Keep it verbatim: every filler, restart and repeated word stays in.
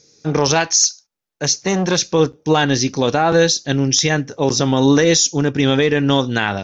Enrosats, estendres planes i clotades, anunciant als ametllers una primavera no nada.